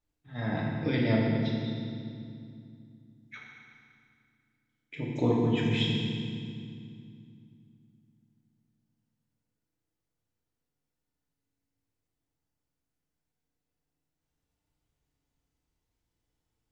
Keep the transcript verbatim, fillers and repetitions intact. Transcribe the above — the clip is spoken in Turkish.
Ha, öyle yapmaya çalış. Çok korkunçmuş.